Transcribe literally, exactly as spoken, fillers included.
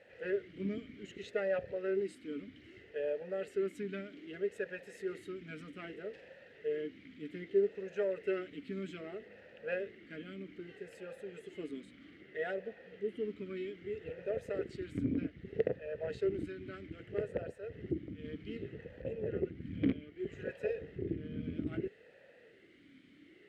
Bunu üç kişiden yapmalarını istiyorum. Bunlar sırasıyla Yemek Sepeti C E O'su Nevzat Aydın, Yetenekleri Kurucu Ortağı Ekin Hocalan ve Kariyer Nokta C E O'su Yusuf Azoz. Eğer bu buz dolu kovayı bir yirmi dört saat içerisinde e, başların üzerinden dökmezlerse e, bir bin liralık e, bir ücrete e, alet